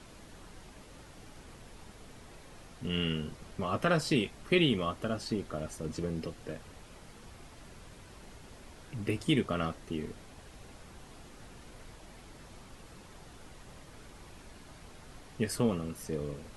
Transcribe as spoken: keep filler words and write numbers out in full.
うん。まあ新しい、フェリーも新しいからさ、自分にとって。できるかなっていう。いや、そうなんですよ。